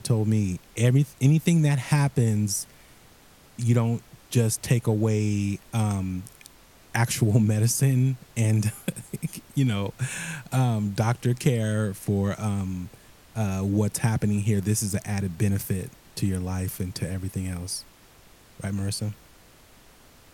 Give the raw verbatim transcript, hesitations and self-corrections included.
told me every anything that happens, you don't just take away um, actual medicine and you know um, doctor care for um, uh, what's happening here. This is an added benefit to your life and to everything else, right, Marissa?